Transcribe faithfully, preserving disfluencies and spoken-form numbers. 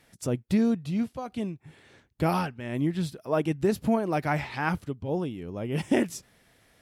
It's like, dude, do you fucking, God, man, you're just like at this point, like I have to bully you. Like it's,